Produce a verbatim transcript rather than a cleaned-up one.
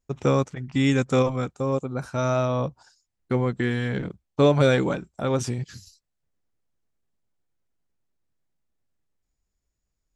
todo tranquilo, todo, me- todo relajado, como que todo me da igual, algo así.